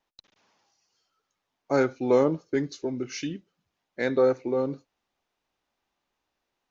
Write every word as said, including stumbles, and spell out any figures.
I have learned things from the sheep, and I have learned